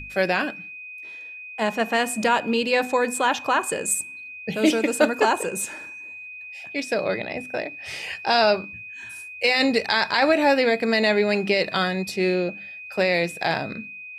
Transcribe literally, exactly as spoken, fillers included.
for that? ffs.media forward slash classes. Those are the summer classes. You're so organized, Claire. Um, and I, I would highly recommend everyone get onto Claire's um,